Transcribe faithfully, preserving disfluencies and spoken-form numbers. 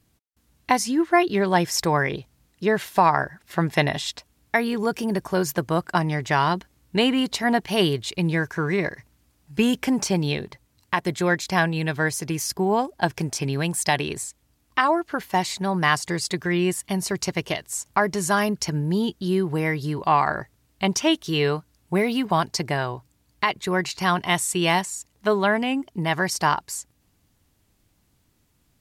As you write your life story, you're far from finished. Are you looking to close the book on your job? Maybe turn a page in your career? Be continued at the Georgetown University School of Continuing Studies. Our professional master's degrees and certificates are designed to meet you where you are and take you where you want to go. At Georgetown S C S, the learning never stops.